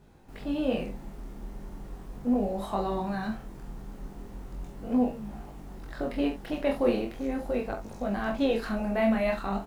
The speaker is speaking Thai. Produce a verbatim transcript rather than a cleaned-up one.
พี่หนูขอร้องนะหนูคือพี่พี่ไปคุยพี่ไปคุยกับหัวหน้าพี่อีกครั้งหนึ่งได้ไหมอะคะ